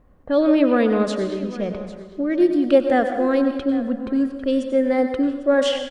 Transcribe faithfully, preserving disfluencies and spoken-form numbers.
"Tell me, Rhinoceros," he said, "where did you get that flying tube with toothpaste and that toothbrush?"